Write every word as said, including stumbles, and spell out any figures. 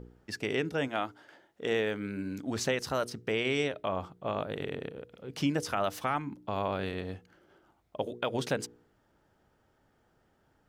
ændringer. Øhm, U S A træder tilbage, og, og øh, Kina træder frem, og, øh, og Rusland